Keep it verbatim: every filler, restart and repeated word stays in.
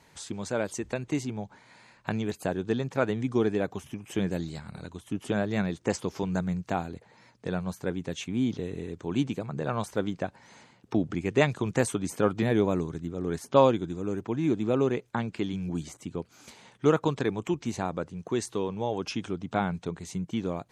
Sarà il settantesimo anniversario dell'entrata in vigore della Costituzione italiana. La Costituzione italiana è il testo fondamentale della nostra vita civile, politica, ma della nostra vita pubblica, ed è anche un testo di straordinario valore, di valore storico, di valore politico, di valore anche linguistico. Lo racconteremo tutti i sabati in questo nuovo ciclo di Pantheon che si intitola